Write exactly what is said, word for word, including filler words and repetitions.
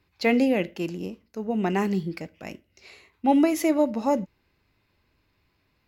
चंडीगढ़ के लिए, तो वो मना नहीं कर पाई। मुंबई से वो बहुत